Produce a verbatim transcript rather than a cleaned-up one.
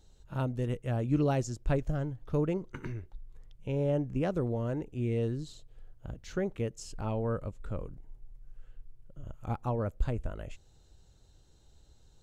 um, that uh, utilizes Python coding. And the other one is uh, Trinket's Hour of Code, uh, Hour of Python, I should